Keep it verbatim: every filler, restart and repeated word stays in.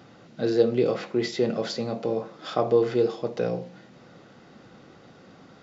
Assembly of Christians of Singapore, Harbour Ville Hotel.